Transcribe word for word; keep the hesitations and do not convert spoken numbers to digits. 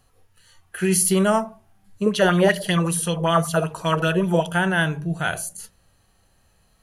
کریستینا، این جمعیت که امروز صبح با هم سر و کار داریم واقعا انبوه است.